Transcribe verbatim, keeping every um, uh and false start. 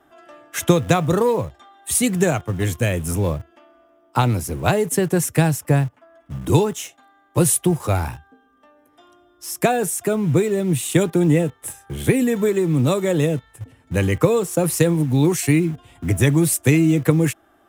что добро всегда побеждает зло. А называется эта сказка «Дочь пастуха». Сказкам былям счету нет, жили-были много лет, далеко совсем в глуши, где густые камыши.